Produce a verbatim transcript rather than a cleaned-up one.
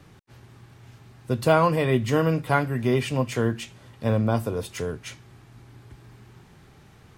The town had a German Congregational church and a Methodist church.